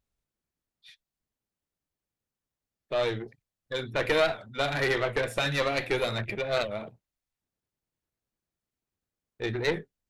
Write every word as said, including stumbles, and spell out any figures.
طيب انت كده، لا هيبقى كده ثانية بقى كده، انا كده. الايه؟